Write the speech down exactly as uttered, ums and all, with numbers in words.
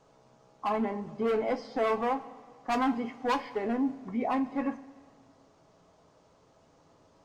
Einen D N S-Server kann man sich vorstellen wie ein Telefon.